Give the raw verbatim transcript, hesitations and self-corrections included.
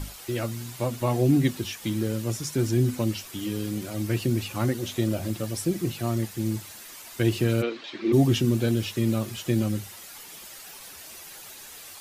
Ja, wa warum gibt es Spiele? Was ist der Sinn von Spielen? Ähm, welche Mechaniken stehen dahinter? Was sind Mechaniken? Welche psychologischen Modelle stehen da, stehen damit